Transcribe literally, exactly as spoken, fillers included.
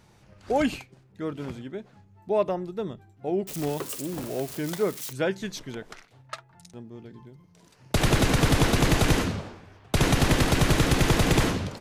Oy! Gördüğünüz gibi. Bu adamdı değil mi? Avuk mu? Oo, avuk M dört. Güzel kill çıkacak. Ben böyle gidiyorum.